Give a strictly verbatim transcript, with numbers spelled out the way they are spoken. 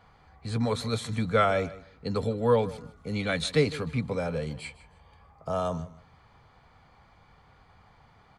He's the most listened to guy in the whole world in the United States for people that age. Um,